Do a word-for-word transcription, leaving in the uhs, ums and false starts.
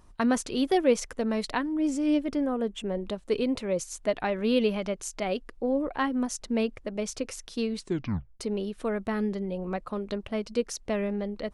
I must either risk the most unreserved acknowledgement of the interests that I really had at stake, or I must make the best excuse to me for abandoning my contemplated experiment at